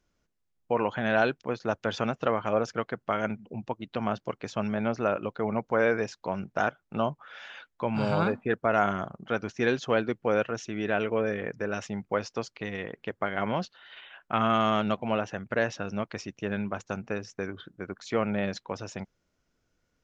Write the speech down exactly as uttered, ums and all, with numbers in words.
Por lo general, pues las personas trabajadoras creo que pagan un poquito más porque son menos la- lo que uno puede descontar, ¿no? Como Ajá. decir, para reducir el sueldo y poder recibir algo de, de los impuestos que, que pagamos. Ah, no como las empresas, ¿no? Que sí tienen bastantes dedu- deducciones, cosas en